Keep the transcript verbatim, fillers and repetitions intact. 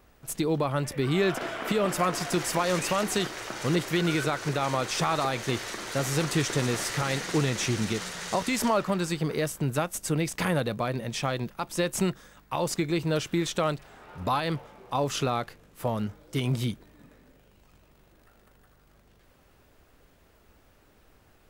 die Oberhand behielt. vierundzwanzig zu zweiundzwanzig. Und nicht wenige sagten damals, schade eigentlich, dass es im Tischtennis kein Unentschieden gibt. Auch diesmal konnte sich im ersten Satz zunächst keiner der beiden entscheidend absetzen. Ausgeglichener Spielstand beim Aufschlag von Ding Yi.